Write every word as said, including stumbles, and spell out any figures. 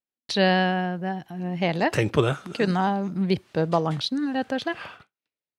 det hele. Tenk på det. Kunne vippe balansen, rett og slett.